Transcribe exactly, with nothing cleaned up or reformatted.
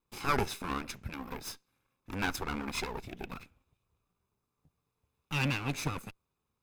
hardest for entrepreneurs, and that's what I'm going to share with you today. I'm Alex Schaffner.